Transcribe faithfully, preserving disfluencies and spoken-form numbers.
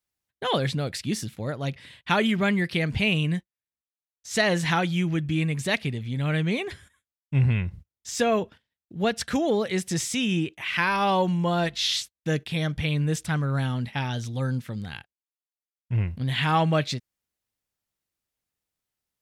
No, there's no excuses for it. Like, how you run your campaign says how you would be an executive. You know what I mean? Mm-hmm. So what's cool is to see how much the campaign this time around has learned from that, mm-hmm. and how much it